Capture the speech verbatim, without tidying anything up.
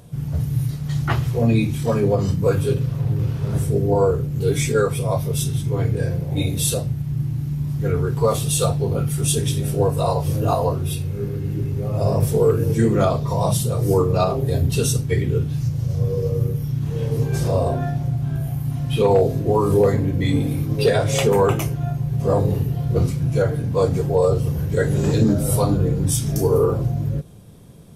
twenty twenty-one budget for the sheriff's office is going to be some, going to request a supplement for sixty-four thousand dollars uh, for juvenile costs that were not anticipated. Um, so we're going to be cash short from what the projected budget was. The projected in fundings were